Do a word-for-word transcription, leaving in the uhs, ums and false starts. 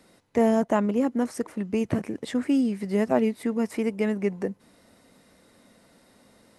ت- تعمليها بنفسك في البيت. هتل... شوفي فيديوهات على اليوتيوب هتفيدك جامد جدا.